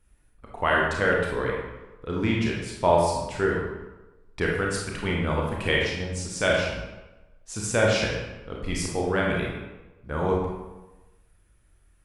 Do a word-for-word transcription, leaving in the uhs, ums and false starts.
Acquired territory, allegiance false and true. Difference between nullification and secession. Secession, a peaceable remedy. No